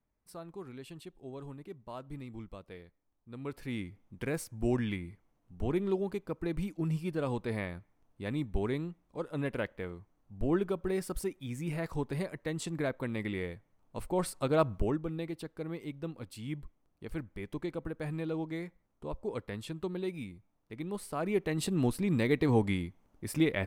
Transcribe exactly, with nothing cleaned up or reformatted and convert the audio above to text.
इंसान को relationship over होने के बाद भी नहीं भूल पाते। Number three, dress boldly. Boring लोगों के कपड़े भी उन्हीं की तरह होते हैं, यानी बोरिंग और अनअट्रैक्टिव। बोल्ड कपड़े सबसे इजी हैक होते हैं अटेंशन ग्रैब करने के लिए। ऑफ कोर्स अगर आप बोल्ड बनने के चक्कर में एकदम अजीब या फिर बेतुके कपड़े पहनने लगोगे तो आपको अटेंशन तो मिलेगी, लेकिन वो सारी अटेंशन मोस्टली नेगेटिव होगी। इसलिए